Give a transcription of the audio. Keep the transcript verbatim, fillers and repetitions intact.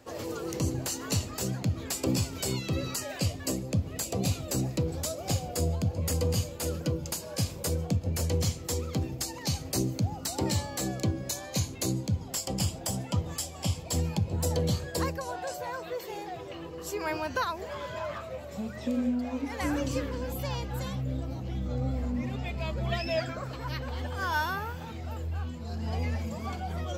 Vai mandar um. Ela vai tipo você. Ah.